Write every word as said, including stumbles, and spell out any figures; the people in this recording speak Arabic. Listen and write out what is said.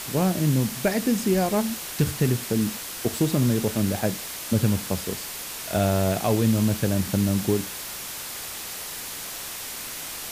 وإنه بعد الزيارة تختلف، وخصوصا لما يروحون لحد مثل متخصص أو إنه مثلا خلنا نقول